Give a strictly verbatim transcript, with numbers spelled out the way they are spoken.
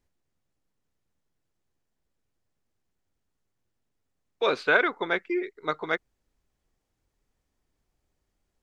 Pô, sério? Como é que. Mas como é que.